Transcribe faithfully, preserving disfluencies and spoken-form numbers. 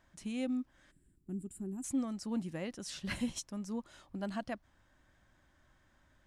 Themen. Man wird verlassen und so und die Welt ist schlecht und so. Und dann hat der